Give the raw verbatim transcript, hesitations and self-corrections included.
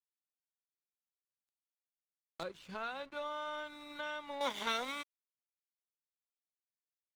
أشهد أن محمد